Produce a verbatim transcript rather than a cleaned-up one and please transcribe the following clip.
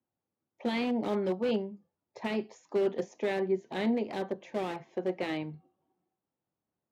Playing on the wing, Tate scored Australia's only other try for the game.